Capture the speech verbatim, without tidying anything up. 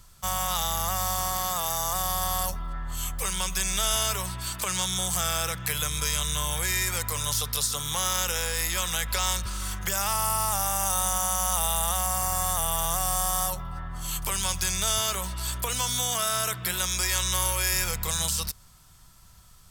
Por más dinero, por más mujeres, que la envidia no vive, con nosotros se muere y yo no he cambiado. Por más dinero, por más mujeres, que la envidia no vive, con nosotros